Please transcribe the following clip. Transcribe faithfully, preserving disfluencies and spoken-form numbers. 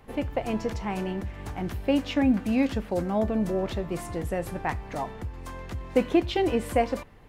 perfect for entertaining and featuring beautiful northern water vistas as the backdrop. The kitchen is set